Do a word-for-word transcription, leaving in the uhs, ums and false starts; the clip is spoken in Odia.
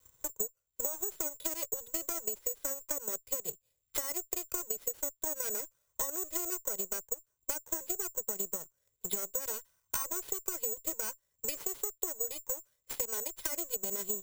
ବହୁ ସଂଖ୍ୟାରେ ଉଦ୍ଭିଦ ବିଶେଷଙ୍କ ମଧ୍ୟରେ ଚାରିତ୍ରିକ ବିଶେଷତ୍ୱମାନ ଅନୁଧ୍ୟାନ କରିବାକୁ ବା ଖୋଜିବାକୁ ପଡ଼ିବ, ଯଦ୍ୱାରା ଆବଶ୍ୟକ ହେଉଥିବା ବିଶେଷତ୍ୱଗୁଡ଼ିକୁ ସେମାନେ ଛାଡ଼ିଯିବେ ନାହିଁ।